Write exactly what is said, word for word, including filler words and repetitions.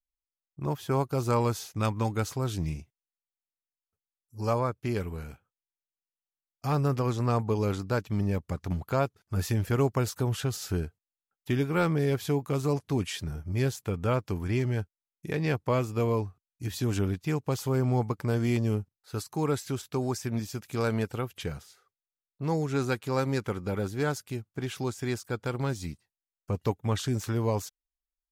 Но все оказалось намного сложней. Глава первая. Анна должна была ждать меня под МКАД на Симферопольском шоссе. В телеграмме я все указал точно: место, дату, время. Я не опаздывал и все же летел по своему обыкновению со скоростью сто восемьдесят километров в час. Но уже за километр до развязки пришлось резко тормозить. Поток машин сливался